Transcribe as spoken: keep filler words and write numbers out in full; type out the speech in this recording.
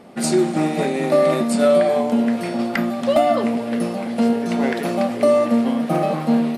To be told.